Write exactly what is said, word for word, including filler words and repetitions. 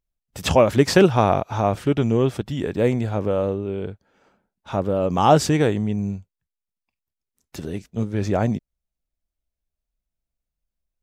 det tror jeg i hvert fald ikke selv har, har flyttet noget, fordi at jeg egentlig har været, øh, har været meget sikker i min, det ved jeg ikke, nu vil jeg sige egen